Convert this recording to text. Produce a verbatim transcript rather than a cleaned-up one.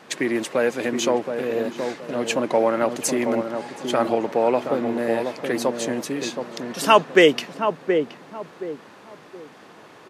experienced player for him, so uh, you know, just want to go on and help the team and try and hold the ball up and uh, create opportunities. Just how big, how big, how big.